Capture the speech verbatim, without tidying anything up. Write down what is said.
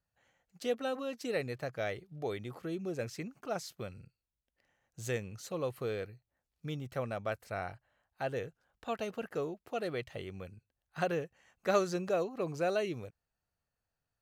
जेब्लाबो जिरायनो थाखाय बयनिख्रुइ मोजांसिन क्लासमोन। जों सल'फोर, मिनिथावना बाथ्रा आरो फावथाइफोरखौ फरायबाय थायोमोन आरो गावजों-गाव रंजालायोमोन।